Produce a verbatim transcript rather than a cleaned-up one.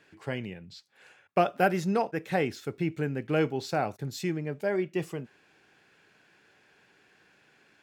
Ukrainians. But that is not the case for people in the global south consuming a very different